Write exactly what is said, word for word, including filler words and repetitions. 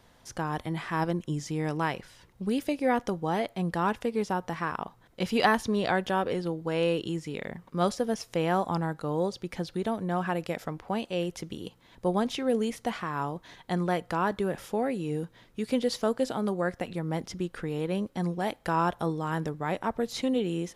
God and have an easier life. We figure out the what and God figures out the how. If you ask me, our job is way easier. Most of us fail on our goals because we don't know how to get from point A to B. But once you release the how and let God do it for you, you can just focus on the work that you're meant to be creating and let God align the right opportunities